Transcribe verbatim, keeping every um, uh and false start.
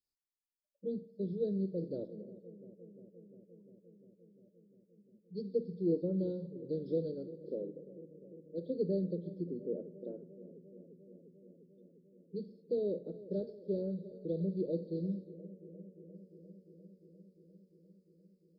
Pronto, pożyłem nie tak dawno. Jest zatytułowana Wężone nastroje. Dlaczego dałem taki tytuł tej abstrakcji? Jest to abstrakcja, która mówi o tym,